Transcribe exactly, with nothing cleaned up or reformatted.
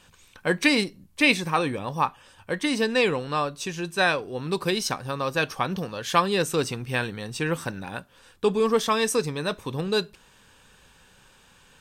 而这这是他的原话。而这些内容呢，其实在我们都可以想象到，在传统的商业色情片里面其实很难，都不用说商业色情片，在普通的